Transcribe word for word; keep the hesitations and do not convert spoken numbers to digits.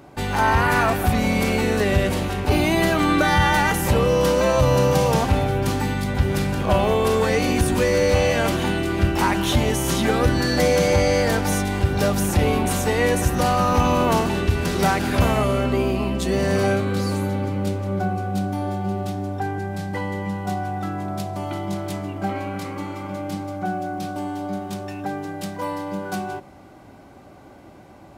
I feel it in my soul. Always when I kiss your lips, love sinks in slow like honey drips.